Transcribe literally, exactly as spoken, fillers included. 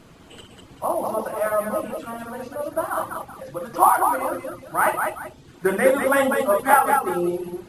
Oh, so the Aramaic translation of the Bible. That's what the Targum is, right? The native language of Palestine